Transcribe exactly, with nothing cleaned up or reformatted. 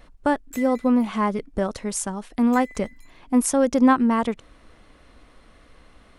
But the old woman had it built herself and liked it, and so it did not matter.